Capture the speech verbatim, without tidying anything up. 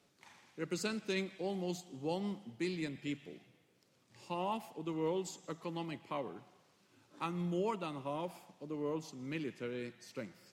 Representing almost one billion people, half of the world's economic power, and more than half of the world's military strength.